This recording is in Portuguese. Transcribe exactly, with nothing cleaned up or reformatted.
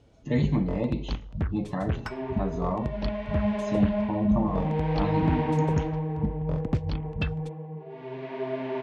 Três mulheres, em tarde casual, se encontram ao ar livre.